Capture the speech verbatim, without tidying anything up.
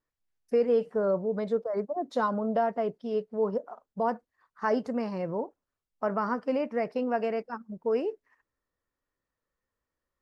फिर एक वो मैं जो कह रही थी ना, चामुंडा टाइप की एक वो है, बहुत हाइट में है वो। और वहां के लिए ट्रैकिंग वगैरह का हम कोई,